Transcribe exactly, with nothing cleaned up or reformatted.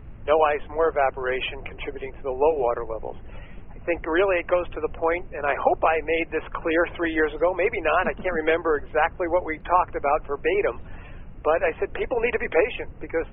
no ice, more evaporation contributing to the low water levels. I think really it goes to the point, and I hope I made this clear three years ago, maybe not, I can't remember exactly what we talked about verbatim, but I said people need to be patient because